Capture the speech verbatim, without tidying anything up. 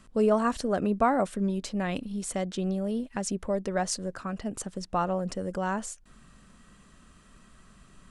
"Well, you'll have to let me borrow from you tonight," he said genially as he poured the rest of the contents of his bottle into the glass.